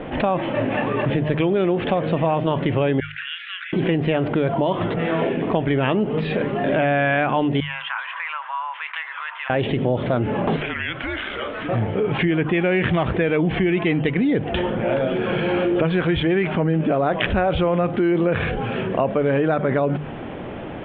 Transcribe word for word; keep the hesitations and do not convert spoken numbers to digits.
Ich finde es einen gelungenen Auftakt zur Fasnacht. Ich freue mich auf die Ich finde, Sie haben es gut gemacht. Kompliment äh, an die Schauspieler, die wirklich eine gute Leistung gemacht haben. Fühlt ihr euch nach dieser Aufführung integriert? Das ist ein bisschen schwierig von meinem Dialekt her schon natürlich, aber ich lebe ganz